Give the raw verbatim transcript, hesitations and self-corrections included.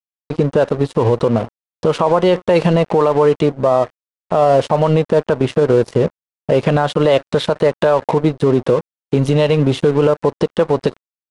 কিন্তু এত কিছু হতো না। তো সবারই একটা এখানে কোলাবোরেটিভ বা সমন্বিত একটা বিষয় রয়েছে এখানে, আসলে একটার সাথে একটা খুবই জড়িত। ইঞ্জিনিয়ারিং বিষয়গুলো প্রত্যেকটা প্রত্যেক